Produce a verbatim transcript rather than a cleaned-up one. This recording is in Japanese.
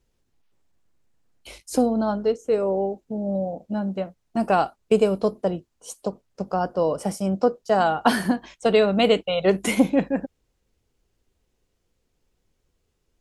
そうなんですよ。もう、なんで、なんか、ビデオ撮ったりしと、とか、あと、写真撮っちゃ、それをめでているっていう。